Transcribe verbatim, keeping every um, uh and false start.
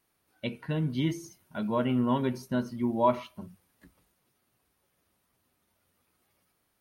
É Candice, agora em longa distância de Washington.